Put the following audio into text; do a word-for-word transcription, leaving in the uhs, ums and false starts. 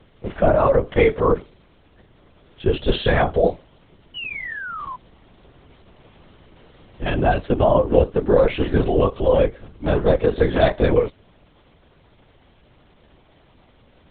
We cut out a paper, just a sample. And that's about what the brush is going to look like. Matter of fact, that's exactly what